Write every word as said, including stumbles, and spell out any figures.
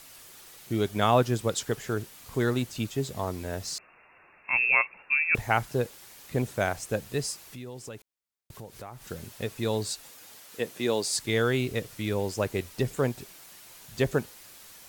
who acknowledges what Scripture clearly teaches on this, I have to confess that this feels like a difficult doctrine. It feels, it feels scary. It feels like a different, different